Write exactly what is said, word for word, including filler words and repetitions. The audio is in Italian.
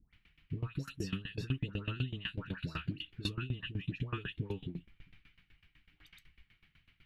Un'operazione eseguita dalla linea fotocapri sulla linea principale Pro due.